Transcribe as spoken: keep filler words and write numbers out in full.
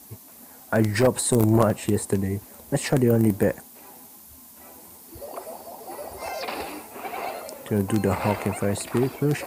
I dropped so much yesterday. Let's try the only bet. Gonna do the Hawk and Fire Spirit push.